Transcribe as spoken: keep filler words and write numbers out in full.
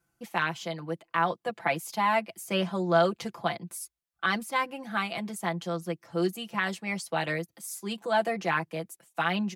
fashion without the price tag, say hello to Quince. I'm snagging high-end essentials like cozy cashmere sweaters, sleek leather jackets, fine